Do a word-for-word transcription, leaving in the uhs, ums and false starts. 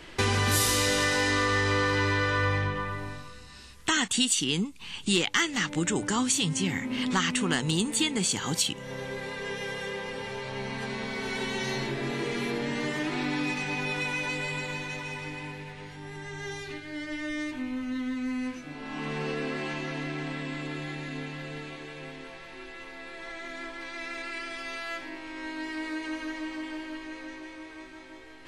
大提琴也按捺不住高兴劲儿，拉出了民间的小曲。